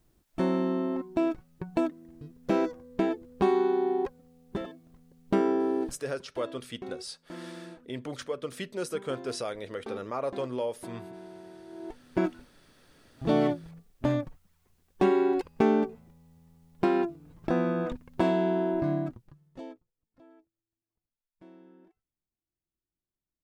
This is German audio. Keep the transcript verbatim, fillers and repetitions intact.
Der heißt Sport und Fitness. In Punkt Sport und Fitness, da könnt ihr sagen, ich möchte einen Marathon laufen.